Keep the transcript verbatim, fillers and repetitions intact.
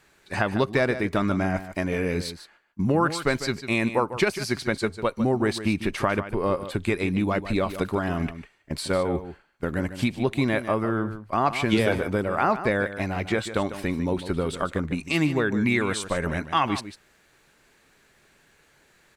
have looked at it, they've done the math, and it is more expensive and or just as expensive, but more risky to try to uh, to get a new I P off the ground. And so they're going to keep looking at other options yeah. that, that are out there, and I just don't think most of those are going to be anywhere near a Spider-Man. Obviously.